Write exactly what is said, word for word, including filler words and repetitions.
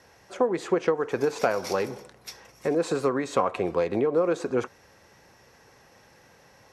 That's where we switch over to this style blade, and this is the resaw king blade. And you'll notice that there's